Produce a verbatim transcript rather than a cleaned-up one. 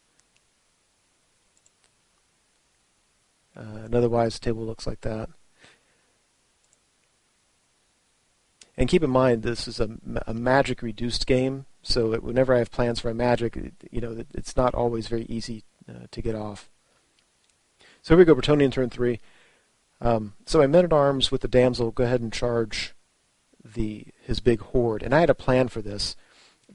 Uh, and otherwise, the table looks like that. And keep in mind, this is a, a magic reduced game, so it, whenever I have plans for a magic, it, you know, it, it's not always very easy uh, to get off. So here we go, Bretonnian turn three. Um, so my men-at-arms with the damsel go ahead and charge the his big horde, and I had a plan for this.